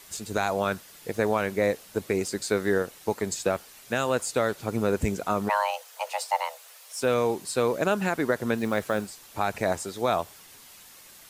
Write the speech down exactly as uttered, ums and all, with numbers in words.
listen to that one if they want to get the basics of your booking stuff. Now let's start talking about the things I'm really interested in. So, so, and I'm happy recommending my friend's podcast as well.